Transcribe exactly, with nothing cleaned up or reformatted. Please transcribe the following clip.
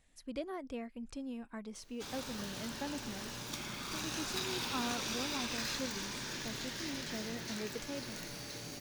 So we did not dare continue our dispute openly in front of him, but we continued our warlike activities by kicking each other under the table.